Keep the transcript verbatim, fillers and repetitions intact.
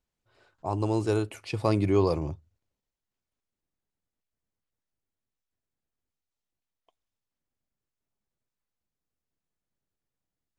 Anlamanız yerlere Türkçe falan giriyorlar mı?